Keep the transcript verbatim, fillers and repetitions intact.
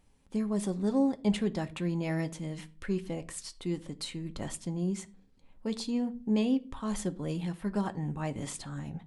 There was a little introductory narrative prefixed to the two destinies, which you may possibly have forgotten by this time.